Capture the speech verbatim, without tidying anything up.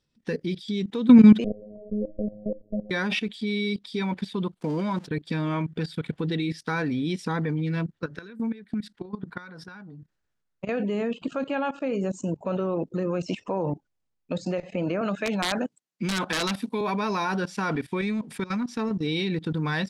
Ta e que todo mundo acha que que é uma pessoa do contra, que é uma pessoa que poderia estar ali, sabe. A menina até levou meio que um esporro do cara, sabe. Meu Deus, que foi que ela fez, assim, quando levou esse esporro? Não se defendeu, não fez nada? Não, ela ficou abalada, sabe. Foi um foi lá na sala dele e tudo mais,